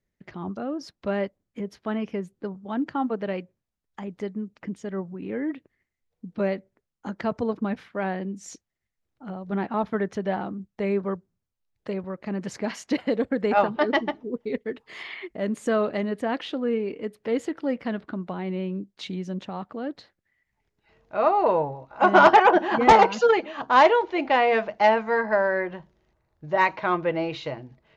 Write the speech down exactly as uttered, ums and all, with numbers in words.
combos, but it's funny because the one combo that I I didn't consider weird, but a couple of my friends, uh, when I offered it to them, they were they were kind of disgusted, or they oh. thought it was weird. And so, and it's actually, it's basically kind of combining cheese and chocolate. Oh, and, I, don't, yeah. I actually, I don't think I have ever heard that combination.